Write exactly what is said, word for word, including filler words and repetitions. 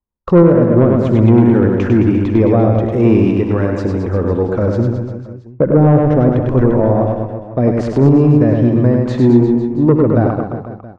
Clara at once renewed her entreaty to be allowed to aid in ransoming her little cousin, but Ralph tried to put her off by explaining that he meant to look about.